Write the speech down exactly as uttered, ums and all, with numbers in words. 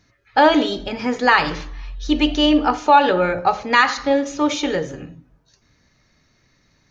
Early in his life, he became a follower of National Socialism.